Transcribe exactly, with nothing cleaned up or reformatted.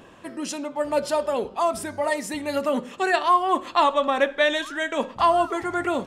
Tuition में पढ़ना चाहता हूँ, आपसे पढ़ाई सीखना चाहता हूँ। अरे आओ, आप हमारे पहले स्टूडेंट हो, आओ बैठो बैठो।